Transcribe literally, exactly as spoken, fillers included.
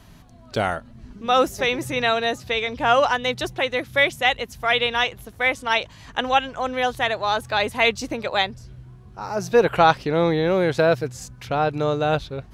Dar. Most famously known as Fig and Co, and they've just played their first set. It's Friday night, it's the first night, and what an unreal set it was, guys. How did you think it went? Ah, it's a bit of crack, you know, you know yourself, it's trad and all that. So.